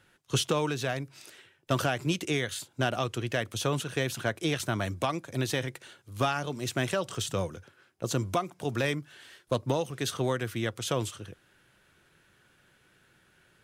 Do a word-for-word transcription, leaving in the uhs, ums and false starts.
gestolen zijn, dan ga ik niet eerst naar de autoriteit persoonsgegevens, dan ga ik eerst naar mijn bank en dan zeg ik, waarom is mijn geld gestolen? Dat is een bankprobleem wat mogelijk is geworden via persoonsgegevens.